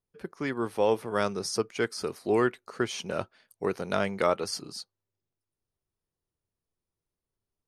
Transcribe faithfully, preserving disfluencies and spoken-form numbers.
typically revolve around the subjects of Lord Krishna or the nine goddesses.